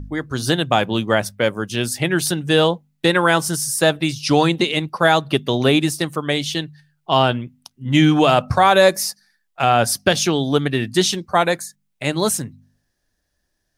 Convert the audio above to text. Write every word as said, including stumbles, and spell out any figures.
We are presented by Bluegrass Beverages. Hendersonville, been around since the seventies. Join the in crowd. Get the latest information on new uh, products, uh, special limited edition products. And listen,